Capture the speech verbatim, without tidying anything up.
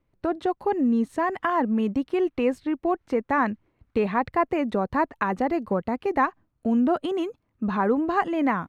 Doctor ᱡᱚᱠᱷᱚᱱ ᱱᱤᱥᱟᱹᱱ ᱟᱨ medical test report ᱪᱮᱛᱟᱱ ᱴᱮᱦᱟᱸᱴ ᱠᱟᱛᱮ ᱡᱚᱛᱷᱟᱛ ᱟᱡᱟᱨᱮ ᱜᱚᱴᱟ ᱠᱮᱫᱟ ᱩᱱᱫᱚ ᱤᱧᱤᱧ ᱵᱷᱟᱹᱲᱩᱢᱵᱷᱟᱜ ᱞᱮᱱᱟ ᱾